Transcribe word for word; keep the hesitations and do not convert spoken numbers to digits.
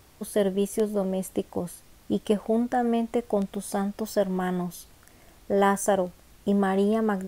tus servicios domésticos y que juntamente con tus santos hermanos, Lázaro y María Magdalena,